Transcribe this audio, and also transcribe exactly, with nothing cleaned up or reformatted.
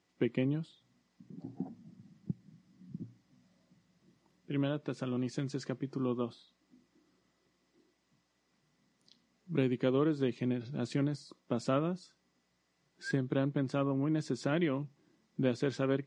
pequeños. Primera Tesalonicenses capítulo dos. Predicadores de generaciones pasadas siempre han pensado muy necesario de hacer saber